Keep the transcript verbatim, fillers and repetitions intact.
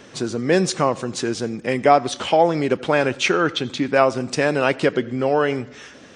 as men's conferences, and, and God was calling me to plant a church in two thousand ten, and I kept ignoring